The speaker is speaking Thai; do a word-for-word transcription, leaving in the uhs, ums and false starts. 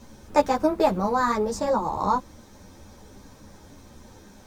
แต่แกเพิ่งเปลี่ยนเมื่อวานไม่ใช่หรอ